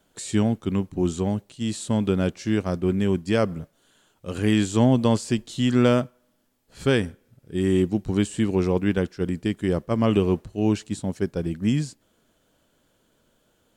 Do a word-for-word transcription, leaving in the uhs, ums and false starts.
actions que nous posons qui sont de nature à donner au diable raison dans ce qu'il fait. Et vous pouvez suivre aujourd'hui l'actualité qu'il y a pas mal de reproches qui sont faits à l'Église.